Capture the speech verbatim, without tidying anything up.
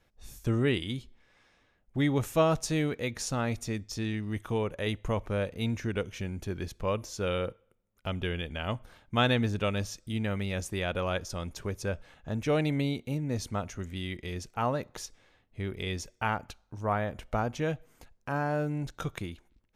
Three, we were far too excited to record a proper introduction to this pod, so I'm doing it now. My name is Adonis, you know me as the Adelites on Twitter, and joining me in this match review is Alex, who is at Riot Badger, and Cookie.